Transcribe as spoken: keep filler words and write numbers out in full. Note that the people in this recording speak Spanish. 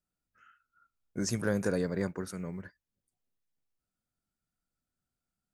Simplemente la llamarían por su nombre.